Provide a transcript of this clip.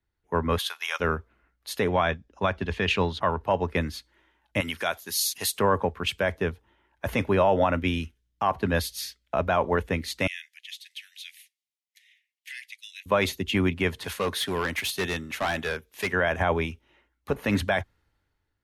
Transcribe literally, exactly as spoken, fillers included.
where most of the other statewide elected officials are Republicans, and you've got this historical perspective. I think we all want to be optimists about where things stand, but just in terms of practical advice that you would give to folks who are interested in trying to figure out how we put things back